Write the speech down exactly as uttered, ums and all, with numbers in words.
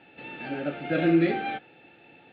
നടത്തി തരണ്ടേ?